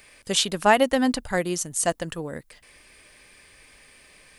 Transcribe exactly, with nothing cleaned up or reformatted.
So she divided them into parties and set them to work.